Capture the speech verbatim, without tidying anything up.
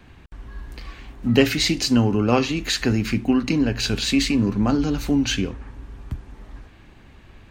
Dèficits neurològics que dificultin l'exercici normal de la funció.